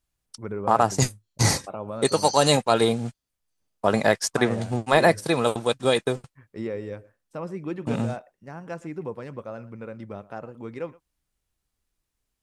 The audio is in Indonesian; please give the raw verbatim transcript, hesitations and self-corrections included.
Bener parah banget. Sih. Parah banget. Itu pokoknya yang paling paling ekstrim. Ah, ya. Main iya. ekstrim lah buat gue itu. Iya iya. Sama sih gue juga nggak hmm. nyangka sih itu bapaknya bakalan beneran dibakar. Gue kira